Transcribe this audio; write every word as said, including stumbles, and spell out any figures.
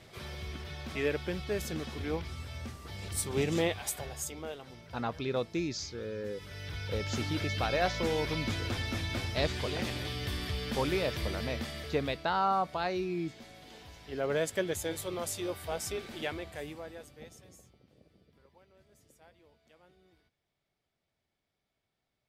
Y de repente se me ocurrió subirme hasta la cima de la montaña. Αναπληρωτής ε, ε, ψυχή της παρέας ο Δούνκερ. Εύκολα. Πολύ εύκολα, ναι. Και μετά πάει... Y la verdad es que el descenso no ha sido fácil y ya me caí varias veces.